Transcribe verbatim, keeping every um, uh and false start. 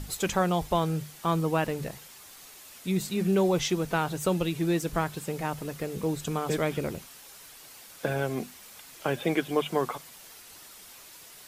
to turn up on, on the wedding day. You, you've no issue with that as somebody who is a practicing Catholic and goes to Mass it, regularly? Um, I think it's much more